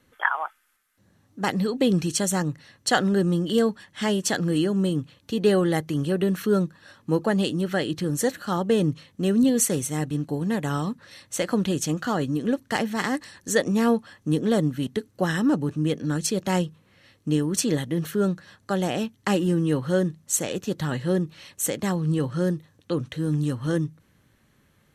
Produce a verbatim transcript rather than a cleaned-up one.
Chào ạ. Bạn Hữu Bình thì cho rằng chọn người mình yêu hay chọn người yêu mình thì đều là tình yêu đơn phương. Mối quan hệ như vậy thường rất khó bền nếu như xảy ra biến cố nào đó. Sẽ không thể tránh khỏi những lúc cãi vã, giận nhau, những lần vì tức quá mà buột miệng nói chia tay. Nếu chỉ là đơn phương, có lẽ ai yêu nhiều hơn sẽ thiệt thòi hơn, sẽ đau nhiều hơn, tổn thương nhiều hơn.